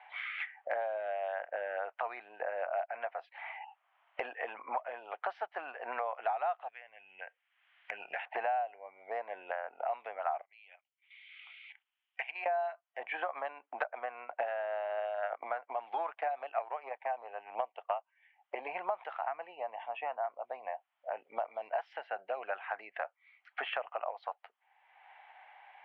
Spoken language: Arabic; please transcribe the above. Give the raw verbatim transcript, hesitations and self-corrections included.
طويل النفس. القصة إنه العلاقة بين الاحتلال وبين الأنظمة العربية هي جزء من من منظور كامل أو رؤية كاملة للمنطقة، اللي هي المنطقة عمليا نحن جينا بين من أسس الدولة الحديثة في الشرق الأوسط